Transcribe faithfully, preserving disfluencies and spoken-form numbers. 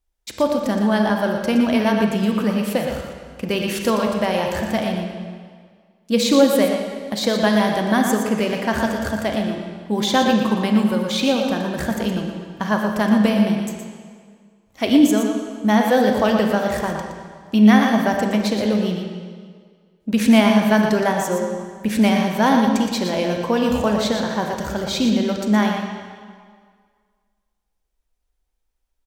שפוט אותנו על עוולותינו אלא בדיוק להפך, כדי לפתור את בעיית חטאינו. ישוע זה, אשר בא לאדמה זו כדי לקחת את חטאינו, הוא הורשע במקומנו והושיע אותנו מחטאינו, אהב אותנו באמת. האם זו, מעבר לכל דבר אחד, אינה אהבת אמת של אלוהים? בפני אהבה גדולה זו, בפני אהבה אמיתית של האל הכל יכול אשר אהב את החלשים ללא תנאי,